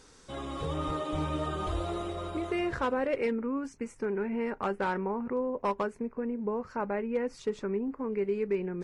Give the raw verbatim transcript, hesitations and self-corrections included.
میز خبر امروز بیست و نه آذر ماه رو آغاز میکنیم با خبری از ششمین کنگره بین